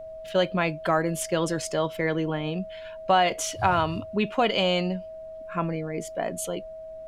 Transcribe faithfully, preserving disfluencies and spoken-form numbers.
I feel like my garden skills are still fairly lame, but um, we put in how many raised beds? Like